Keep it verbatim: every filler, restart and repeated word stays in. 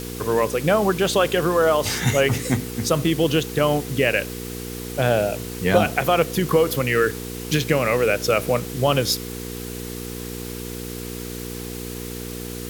World's like, no, we're just like everywhere else. Like, some people just don't get it. Uh, yeah. But I thought of two quotes when you were just going over that stuff. One, one is,